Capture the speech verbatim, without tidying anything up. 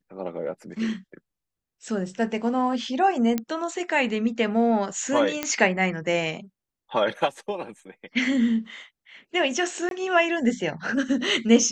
高らかに集めてるって。そうです。だってこの広いネットの世界で見ても数はい。人しかいないので、はい。あ、そうなんですね。でも一応数人はいるんですよ。熱